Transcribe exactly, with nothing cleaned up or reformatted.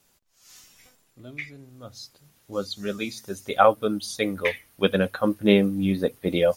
"Losing Must" was released as the album's single, with an accompanying music video.